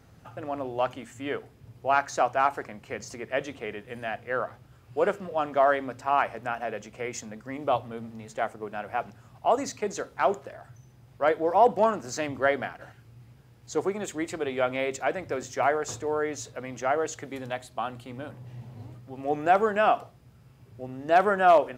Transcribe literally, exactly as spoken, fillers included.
been one of the lucky few black South African kids to get educated in that era. What if Wangari Maathai had not had education? The Greenbelt movement in East Africa would not have happened. All these kids are out there, right? We're all born with the same gray matter. So if we can just reach them at a young age, I think those Jairus stories, I mean, Jairus could be the next Ban Ki-moon. We'll never know. We'll never know in